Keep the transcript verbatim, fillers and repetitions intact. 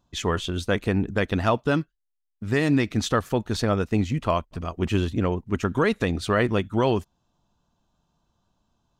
resources that can, that can help them, then they can start focusing on the things you talked about, which is, you know, which are great things, right? Like growth.